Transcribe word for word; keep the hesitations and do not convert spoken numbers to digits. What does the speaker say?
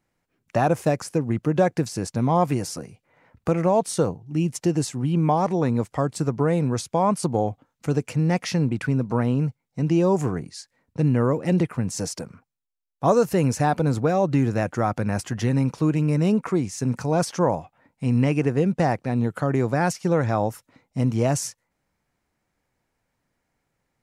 That affects the reproductive system, obviously, but it also leads to this remodeling of parts of the brain responsible for the connection between the brain and the ovaries, the neuroendocrine system. Other things happen as well due to that drop in estrogen, including an increase in cholesterol, a negative impact on your cardiovascular health, and yes,